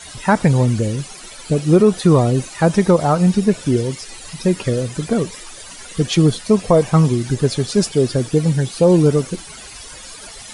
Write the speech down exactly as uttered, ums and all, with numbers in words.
It happened one day that Little Two-Eyes had to go out into the fields to take care of the goat, but she was still quite hungry because her sisters had given her so little to